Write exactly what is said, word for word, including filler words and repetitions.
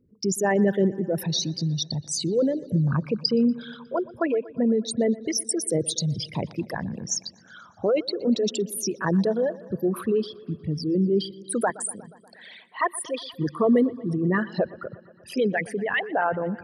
Designerin über verschiedene Stationen im Marketing und Projektmanagement bis zur Selbstständigkeit gegangen ist. Heute unterstützt sie andere, beruflich wie persönlich, zu wachsen. Herzlich willkommen, Lena Höpke. Vielen Dank für die Einladung.